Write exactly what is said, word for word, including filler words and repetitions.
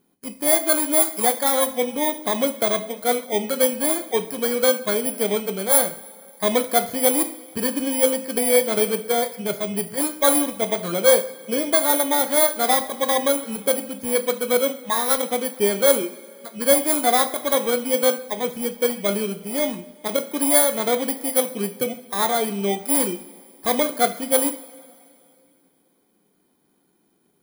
இத்தேர்தலினை இலக்காக கொண்டு தமிழ் தரப்புகள் ஒன்றிணைந்து ஒற்றுமையுடன் பயணிக்க வேண்டும் என தமிழ் கட்சிகளின் பிரதிநிதிகளுக்கிடையே நடைபெற்ற இந்த சந்திப்பில் வலியுறுத்தப்பட்டுள்ளது. நீண்ட காலமாக நடாத்தப்படாமல் நிர்த்தரிப்பு செய்யப்பட்டு வரும் மாகாண சபை தேர்தல் விரைவில் நடாத்தப்பட வேண்டியதன் அவசியத்தை வலியுறுத்தியும் அதற்குரிய நடவடிக்கைகள் குறித்தும் ஆராயும் நோக்கில் தமிழ் கட்சிகளின்